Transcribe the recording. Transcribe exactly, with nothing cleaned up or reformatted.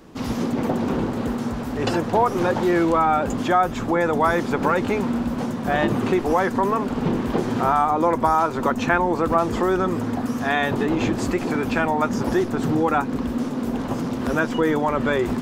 It's important that you uh, judge where the waves are breaking and keep away from them. Uh, a lot of bars have got channels that run through them, and you should stick to the channel that's the deepest water, and that's where you want to be.